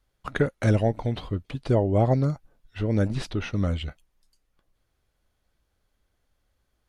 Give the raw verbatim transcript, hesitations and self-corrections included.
Elle rencontre Peter Warne, journaliste au chômage.